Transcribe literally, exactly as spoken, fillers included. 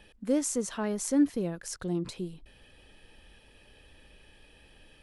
"This is Hyacinthia," exclaimed he.